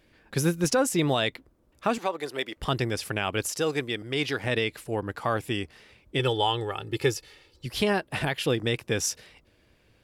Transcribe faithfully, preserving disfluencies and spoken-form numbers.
Because this, this does seem like House Republicans may be punting this for now, but it's still going to be a major headache for McCarthy in the long run, because you can't actually make this